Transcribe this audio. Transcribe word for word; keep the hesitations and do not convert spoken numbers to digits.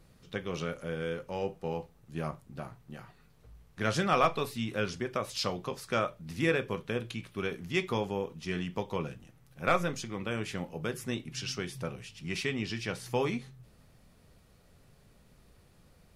tegoże e, opowiadania. Grażyna Latos i Elżbieta Strzałkowska, dwie reporterki, które wiekowo dzieli pokolenie. Razem przyglądają się obecnej i przyszłej starości, jesieni życia swoich